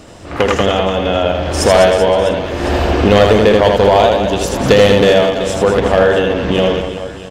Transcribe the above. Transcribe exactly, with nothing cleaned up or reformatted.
Coach Manal and uh, Sly as well, and you know I think they've helped a lot, and just day in day out, just working hard, and you know.